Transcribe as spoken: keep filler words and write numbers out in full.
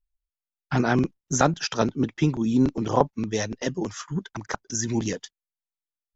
An einem Sandstrand mit Pinguinen und Robben werden Ebbe und Flut am Kap simuliert.